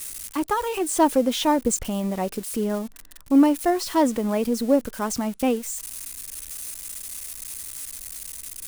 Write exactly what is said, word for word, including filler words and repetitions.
I thought I had suffered the sharpest pain that I could feel when my first husband laid his whip across my face.